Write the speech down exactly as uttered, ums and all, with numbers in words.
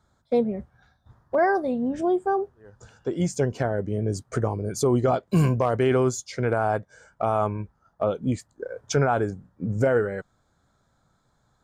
Same here. Where are they usually from? The Eastern Caribbean is predominant. So we got Barbados, Trinidad. Um, uh, Trinidad is very rare.